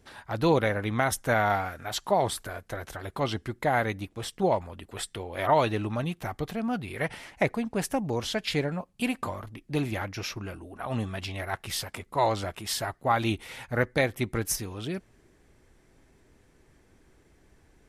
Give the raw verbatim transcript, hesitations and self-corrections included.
Ad ora era rimasta nascosta tra, tra le cose più care di quest'uomo, di questo eroe dell'umanità, potremmo dire. Ecco, in questa borsa c'erano i ricordi del viaggio sulla Luna. Uno immaginerà chissà che cosa, chissà quali reperti preziosi.